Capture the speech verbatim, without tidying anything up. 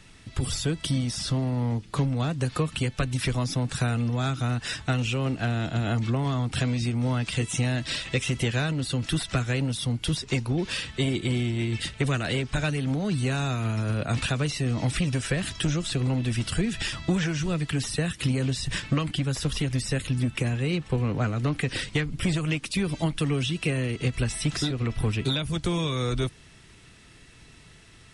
Pour ceux qui sont comme moi, d'accord, qu'il n'y a pas de différence entre un noir, un, un jaune, un, un blanc, entre un musulman, un chrétien, et cetera. Nous sommes tous pareils, nous sommes tous égaux. Et, et, et voilà. Et parallèlement, il y a un travail en fil de fer, toujours sur l'ombre de Vitruve, où je joue avec le cercle. Il y a le, l'ombre qui va sortir du cercle du carré. Pour, voilà. Donc, il y a plusieurs lectures ontologiques et, et plastiques sur le projet. La photo de